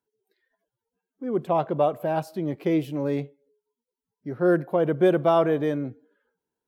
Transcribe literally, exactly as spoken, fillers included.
We would talk about fasting occasionally. You heard quite a bit about it in